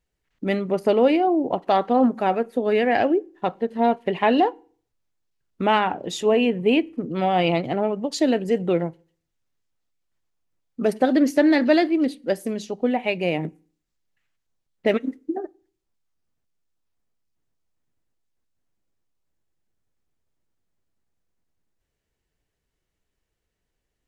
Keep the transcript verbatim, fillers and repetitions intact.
من بصلايه وقطعتها مكعبات صغيره قوي، حطيتها في الحله مع شويه زيت. ما يعني انا ما بطبخش الا بزيت ذره، بستخدم السمنه البلدي مش بس مش في كل حاجه يعني. تمام كده.